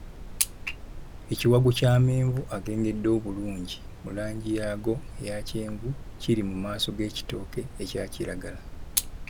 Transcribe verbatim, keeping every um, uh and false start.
Ekiwagu ky'amenvu agengedde obulungi mu langi yaago eya kyenvu kiri mu maaso g'ekitooke ekya kiragala.